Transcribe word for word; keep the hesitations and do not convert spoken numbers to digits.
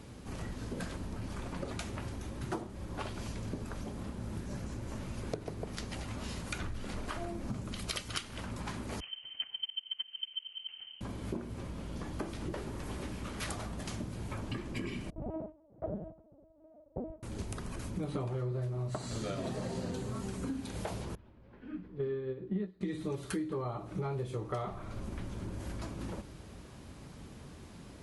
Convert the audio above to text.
皆さんおはようございます。えー、イエス・キリストの救いとは何でしょうか。